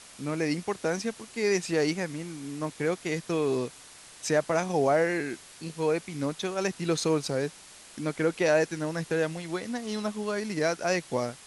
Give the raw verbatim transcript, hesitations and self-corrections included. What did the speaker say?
no le di importancia porque decía, hija, a mí no creo que esto sea para jugar un juego de Pinocho al estilo Soul, ¿sabes? No creo que ha de tener una historia muy buena y una jugabilidad adecuada.